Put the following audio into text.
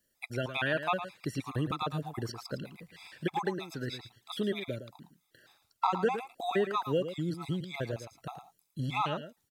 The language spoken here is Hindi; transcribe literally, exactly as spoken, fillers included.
एग्जाम आया था, किसी को नहीं पता था, डिस्कस कर लेंगे। रिपोर्टिंग सदस्य सुनिए बात, अगर कोई वर्क यूज नहीं किया जा सकता या